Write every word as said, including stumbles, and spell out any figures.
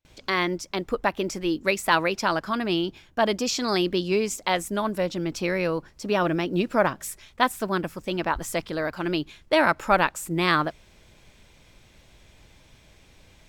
and and put back into the resale retail economy, but additionally be used as non-virgin material to be able to make new products. That's the wonderful thing about the circular economy. There are products now that